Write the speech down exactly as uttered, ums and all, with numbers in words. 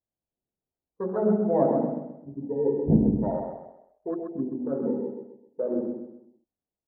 For friends born in the day of Pentecost, fourteen Sundays, that is